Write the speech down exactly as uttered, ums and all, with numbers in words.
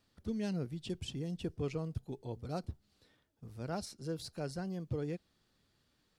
Tu mianowicie przyjęcie porządku obrad wraz ze wskazaniem projektu